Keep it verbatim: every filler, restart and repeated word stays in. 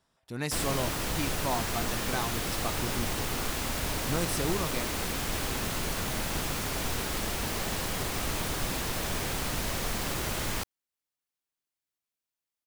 Cioè non è solo hip hop underground che spacco tutto. Noise è uno che